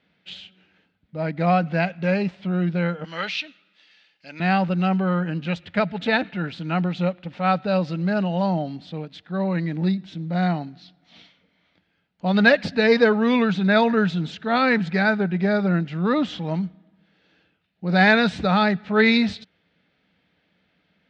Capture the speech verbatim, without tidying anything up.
by God that day through their immersion. And now the number, in just a couple chapters, the number's up to five thousand men alone, so it's growing in leaps and bounds. On the next day, their rulers and elders and scribes gathered together in Jerusalem with Annas the high priest,